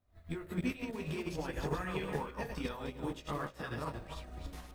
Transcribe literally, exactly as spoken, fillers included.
You're competing with games like Terraria or Optio, which are ten dollars.